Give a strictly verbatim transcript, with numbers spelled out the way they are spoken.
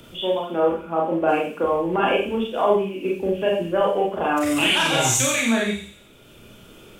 zondag nodig had om bij te komen. Maar ik moest al die confetti wel opruimen. Ah, sorry Marie.